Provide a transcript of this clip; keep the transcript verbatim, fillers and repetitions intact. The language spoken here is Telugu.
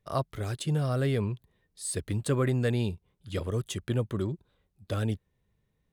ఆ ప్రాచీన ఆలయం శపించబడిందని ఎవరో చెప్పినప్పుడు దాని